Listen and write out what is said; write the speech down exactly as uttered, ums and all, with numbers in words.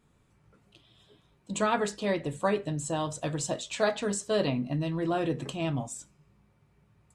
The drivers carried the freight themselves over such treacherous footing and then reloaded the camels.